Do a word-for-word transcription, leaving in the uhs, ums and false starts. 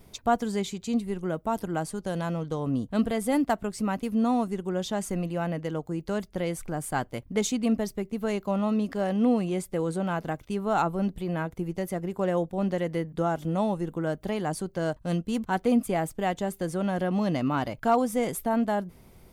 și patruzeci și cinci virgulă patru la sută în anul două mii. În prezent, aproximativ nouă virgulă șase milioane de locuitori trăiesc la sate. Deși din perspectivă economică nu este o zonă atractivă, având prin activități agricole o pondere de doar nouă virgulă trei la sută în P I B, atenția spre această zonă rămâne mare. Cauze: standard